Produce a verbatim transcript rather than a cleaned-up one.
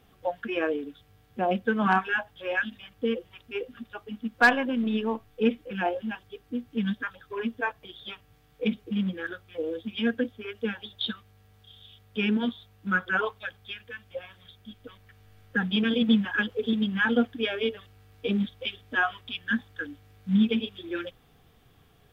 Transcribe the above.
con criaderos. O sea, esto nos habla realmente de que nuestro principal enemigo es el Aedes aegypti y nuestra mejor estrategia es eliminar los criaderos. Si bien el presidente ha dicho que hemos matado cualquier cantidad de mosquitos, también al eliminar, al eliminar los criaderos hemos evitado que nazcan miles y millones